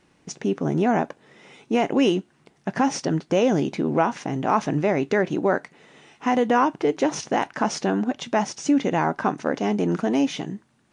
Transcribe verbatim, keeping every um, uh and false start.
people in Europe, yet we, accustomed daily to rough and often very dirty work, had adopted just that custom which best suited our comfort and inclination.